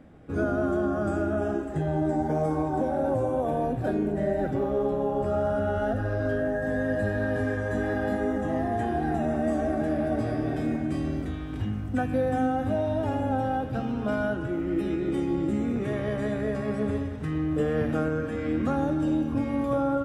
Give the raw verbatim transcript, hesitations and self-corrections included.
Nakaya kamali e haliman